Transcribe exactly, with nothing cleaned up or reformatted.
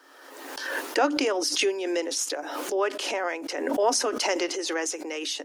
Dugdale's junior minister, Lord Carrington, also tendered his resignation.